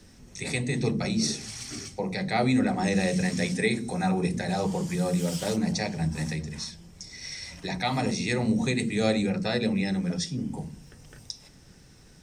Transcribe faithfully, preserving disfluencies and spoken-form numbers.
de gente de todo el país, porque acá vino la madera de treinta y tres con árboles talados por privado de libertad de una chacra en treinta y tres. Las camas las hicieron mujeres privadas de libertad de la unidad número cinco.